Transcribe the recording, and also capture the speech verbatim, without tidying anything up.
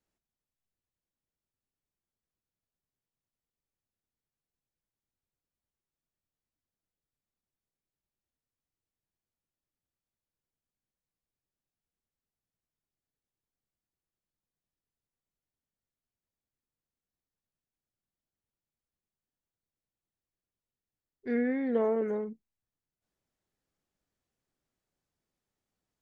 Mm, no, no.